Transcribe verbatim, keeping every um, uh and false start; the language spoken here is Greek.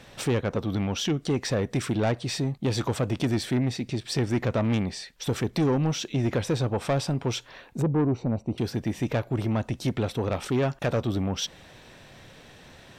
Φία κατά του δημοσίου και εξαετή φυλάκιση για συκοφαντική δυσφήμιση και ψευδή καταμήνυση. Στο εφετείο όμως, οι δικαστές αποφάσισαν πως δεν μπορούσε να στοιχειοθετηθεί κακουργηματική πλαστογραφία κατά του δημοσίου.